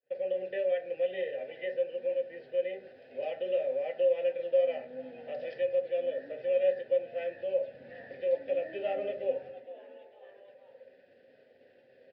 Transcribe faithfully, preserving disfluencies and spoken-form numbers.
అక్కడ ఉంటే వాటిని మళ్ళీ అప్లికేషన్ రూపంలో తీసుకొని వార్డుల వార్డు వాలంటీర్ల ద్వారా ఆ సంక్షేమ పథకాలను సచివాలయ సిబ్బంది సాయంతో ప్రతి ఒక్క లబ్ధిదారులకు